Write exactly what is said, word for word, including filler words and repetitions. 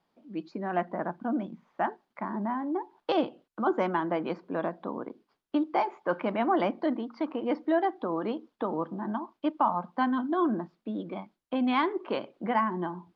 vicino alla terra promessa, Canaan, e Mosè manda gli esploratori. Il testo che abbiamo letto dice che gli esploratori tornano e portano non spighe e neanche grano,